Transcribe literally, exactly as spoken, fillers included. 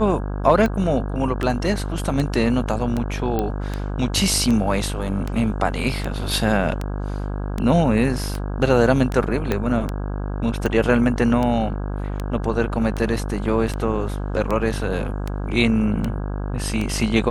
Ahora como, como lo planteas, justamente he notado mucho, muchísimo eso en, en parejas. O sea, no, es verdaderamente horrible. Bueno, me gustaría realmente no, no poder cometer este yo estos errores eh, en si, si llego